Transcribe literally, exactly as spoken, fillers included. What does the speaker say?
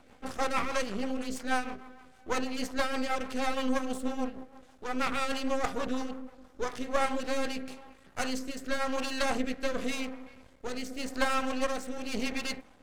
دخل عليهم الإسلام، وللإسلام أركان وأصول ومعالم وحدود، وقوام ذلك الاستسلام لله بالتوحيد، والاستسلام لرسوله